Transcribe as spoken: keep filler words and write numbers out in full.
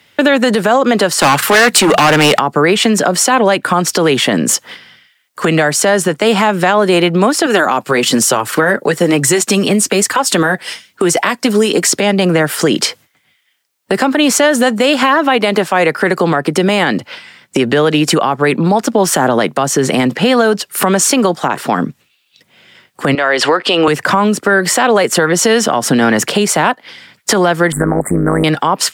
Further, the development of software to automate operations of satellite constellations. Quindar says that they have validated most of their operations software with an existing in-space customer who is actively expanding their fleet. The company says that they have identified a critical market demand, the ability to operate multiple satellite buses and payloads from a single platform. Quindar is working with Kongsberg Satellite Services, also known as KSAT, to leverage the multi-million ops